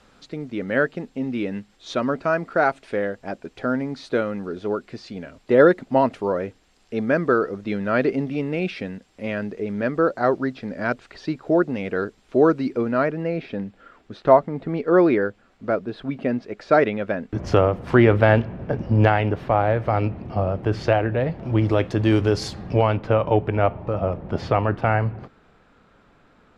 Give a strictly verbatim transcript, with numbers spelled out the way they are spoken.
hosting the American Indian Summertime Craft Fair at the Turning Stone Resort Casino. Derek Montroy, a member of the Oneida Indian Nation and a member outreach and advocacy coordinator for the Oneida Nation, was talking to me earlier about this weekend's exciting event. It's a free event at nine to five on uh, this Saturday. We'd like to do this one to open up uh, the summertime.